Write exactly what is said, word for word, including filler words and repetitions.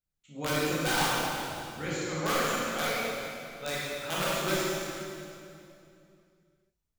what it's about. Risk aversion, right? Like, how much risk